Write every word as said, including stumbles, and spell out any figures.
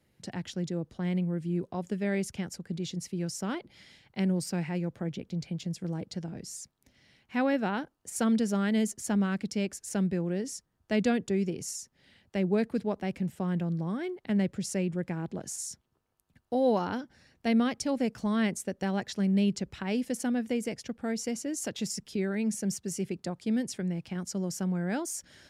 to actually do a planning review of the various council conditions for your site and also how your project intentions relate to those. However, some designers, some architects, some builders, they don't do this. They work with what they can find online and they proceed regardless. Or they might tell their clients that they'll actually need to pay for some of these extra processes, such as securing some specific documents from their council or somewhere else,